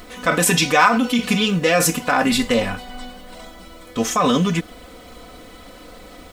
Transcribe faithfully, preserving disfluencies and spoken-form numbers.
cabeça de gado que cria em dez hectares de terra. Tô falando de